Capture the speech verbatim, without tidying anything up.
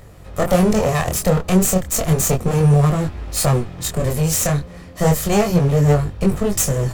hvordan det er at stå ansigt til ansigt med en morder, som, skulle det vise sig, havde flere hemmeligheder end politiet